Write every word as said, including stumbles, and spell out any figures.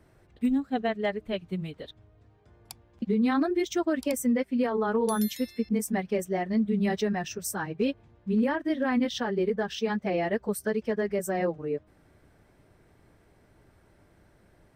Günün xəbərləri təqdim edir. Dünyanın bir çox ölkəsində filialları olan Üçfit fitness mərkəzlərinin dünyaca məşhur sahibi, milyarder Rainer Schalleri daşıyan təyyarə Kosta Rikada qəzaya uğrayıb.